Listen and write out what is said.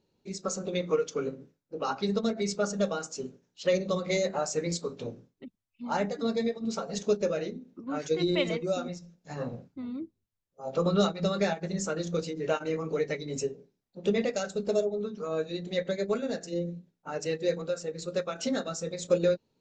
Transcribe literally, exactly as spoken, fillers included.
তিরিশ পার্সেন্ট তুমি খরচ করলে, তো বাকি যে তোমার বিশ পার্সেন্ট বাঁচছে সেটা কিন্তু তোমাকে সেভিংস করতে হবে। আর একটা তোমাকে আমি বন্ধু সাজেস্ট করতে পারি, যদি যদিও আমি হ্যাঁ তো বন্ধু আমি তোমাকে আরেকটা জিনিস সাজেস্ট করছি যেটা আমি এখন করে থাকি নিচে। তো তুমি একটা কাজ করতে পারো বন্ধু, যদি তুমি একটু আগে বললে না যে যেহেতু এখন তো সেভিংস করতে পারছি না বা সেভিংস করলেও